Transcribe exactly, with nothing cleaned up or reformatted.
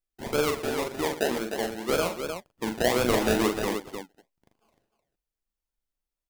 Ustedes como tiempo me considero el poder de los medios de tiempo.